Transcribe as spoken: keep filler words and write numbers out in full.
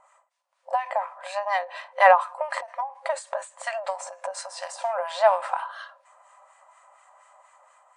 D'accord, génial. Et alors concrètement, que se passe-t-il dans cette association Le Gyrophare ?